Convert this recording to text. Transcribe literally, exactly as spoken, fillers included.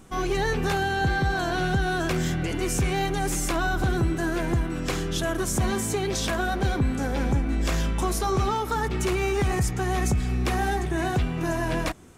Енді мен де сені сағындым, жардысың сен жанымның, қосылуға тиіспіз бәрібір.